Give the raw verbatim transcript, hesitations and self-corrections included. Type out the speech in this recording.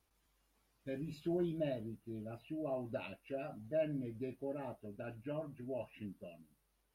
Per i suoi meriti e la sua audacia venne decorato da George Washington.